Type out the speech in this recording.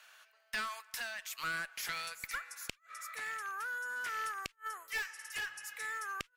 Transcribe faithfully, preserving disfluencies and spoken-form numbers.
Don't touch my truck.